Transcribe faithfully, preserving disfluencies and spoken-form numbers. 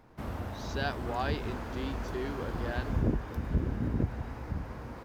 Set white in G two again.